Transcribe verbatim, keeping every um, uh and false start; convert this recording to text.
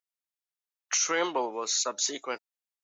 Trimble was subsequently